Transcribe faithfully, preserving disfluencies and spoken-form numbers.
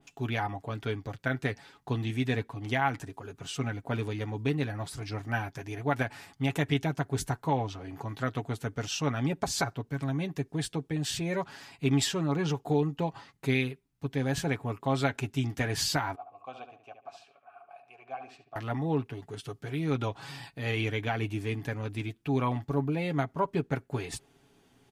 trascuriamo quanto è importante condividere con gli altri, con le persone alle quali vogliamo bene la nostra giornata, dire guarda mi è capitata questa cosa, ho incontrato questa persona, mi è passato per la mente questo pensiero e mi sono reso conto che poteva essere qualcosa che ti interessava, qualcosa che ti appassionava. Di regali si parla molto in questo periodo, eh, i regali diventano addirittura un problema proprio per questo.